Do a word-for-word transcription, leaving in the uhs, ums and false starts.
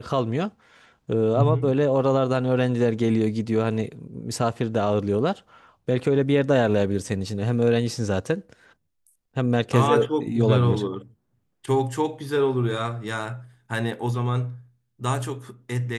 kalmıyor. Ee, Hı Ama hı. böyle oralardan hani öğrenciler geliyor gidiyor, hani misafir de ağırlıyorlar. Belki öyle bir yerde ayarlayabilir senin için. Hem öğrencisin zaten, hem Aa, merkeze çok güzel yola bir. olur. Çok çok güzel olur ya. Ya hani o zaman daha çok etle